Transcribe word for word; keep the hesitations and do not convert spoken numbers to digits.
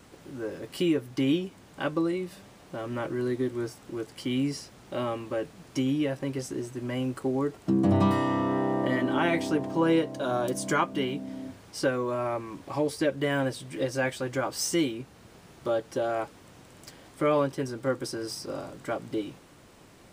the key of D, I believe. I'm not really good with, with keys, um, but D, I think, is, is the main chord. And I actually play it, uh, it's drop D, so um, a whole step down is, is actually drop C, but uh, for all intents and purposes, uh, drop D.